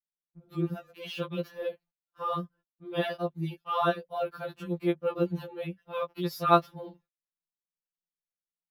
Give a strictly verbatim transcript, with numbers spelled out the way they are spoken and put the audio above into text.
दुल्हन की शपथ है, हाँ, मैं अपनी आय और खर्चों के प्रबंधन में आपके साथ हूँ।